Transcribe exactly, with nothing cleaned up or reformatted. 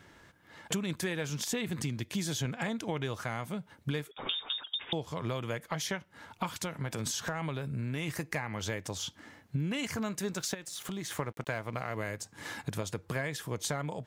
Toen in tweeduizend zeventien de kiezers hun eindoordeel gaven, bleef opvolger Lodewijk Asscher achter met een schamele negen kamerzetels. negenentwintig zetels verlies voor de Partij van de Arbeid. Het was de prijs voor het samen op